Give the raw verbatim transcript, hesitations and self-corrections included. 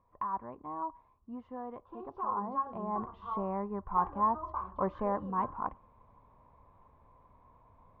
ad right now, you should take a pause and share your podcast or share my podcast.